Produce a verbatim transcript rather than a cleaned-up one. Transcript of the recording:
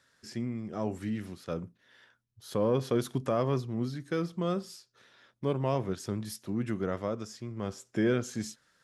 assim, ao vivo, sabe? Só, só escutava as músicas, mas normal, versão de estúdio, gravada assim, mas ter assistido.